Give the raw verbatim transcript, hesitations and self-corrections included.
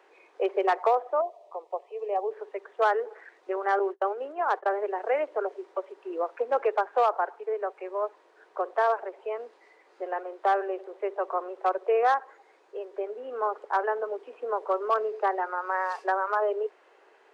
Es el acoso con posible abuso sexual de un adulto a un niño a través de las redes o los dispositivos. ¿Qué es lo que pasó a partir de lo que vos contabas recién del lamentable suceso con Misa Ortega? Entendimos, hablando muchísimo con Mónica, la mamá, la mamá de Misa,